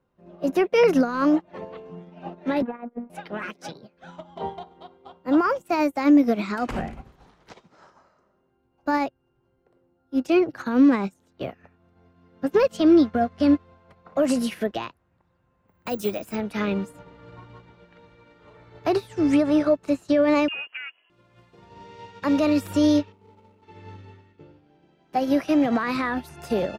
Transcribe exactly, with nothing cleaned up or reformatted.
Is your beard long? My dad's scratchy. My mom says I'm a good helper. But you didn't come last year. Was my chimney broken? Or did you forget? I do that sometimes. I just really hope this year when I... I'm gonna see that you came to my house too.